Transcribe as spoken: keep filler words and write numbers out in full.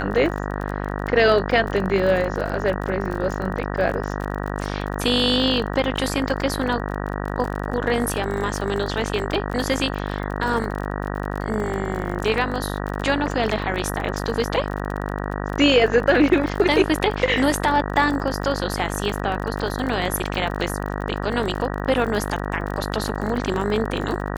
grandes, creo que han tendido a eso, a ser precios bastante caros. Sí, pero yo siento que es una ocurrencia más o menos reciente. No sé si, um, mmm, digamos, yo no fui al de Harry Styles, ¿tú fuiste? Sí, ese también fui. ¿También fuiste? No estaba tan costoso, o sea, sí estaba costoso, no voy a decir que era pues económico, pero no está tan costoso como últimamente, ¿no?